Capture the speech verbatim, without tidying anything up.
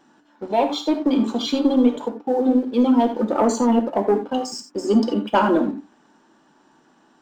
Werkstätten in verschiedenen Metropolen innerhalb und außerhalb Europas sind in Planung.